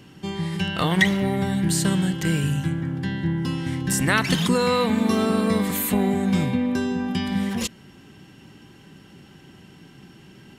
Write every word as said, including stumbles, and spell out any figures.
On a warm summer day, it's not the glow of a full moon.